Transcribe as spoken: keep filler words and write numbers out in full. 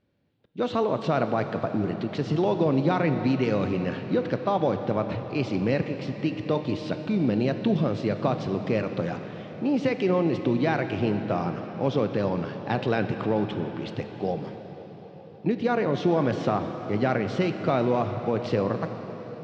Jos haluat saada vaikkapa yrityksesi logon Jarin videoihin, jotka tavoittavat esimerkiksi TikTokissa kymmeniä tuhansia katselukertoja, niin sekin onnistuu järkihintaan. Osoite on atlantic road tour piste com. Nyt Jari on Suomessa ja Jarin seikkailua voit seurata